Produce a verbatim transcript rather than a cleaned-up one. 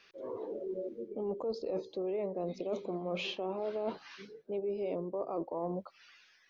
umukozi afite uburenganzira ku mushahara n ibihembo agombwa